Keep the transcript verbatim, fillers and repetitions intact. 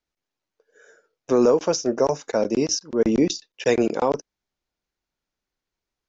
The loafers and golf caddies were used to hanging out